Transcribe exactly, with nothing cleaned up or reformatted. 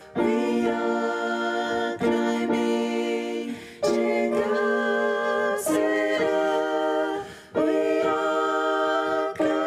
We are climbing Jacob Cedar. We are